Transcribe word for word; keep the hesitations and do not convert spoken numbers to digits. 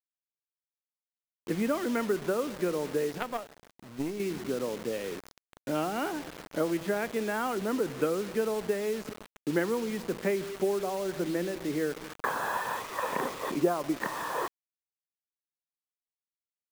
If you don't remember those good old days, how about these good old days? Huh? Are we tracking now? Remember those good old days? Remember when we used to pay four dollars a minute to hear, yeah, it'll be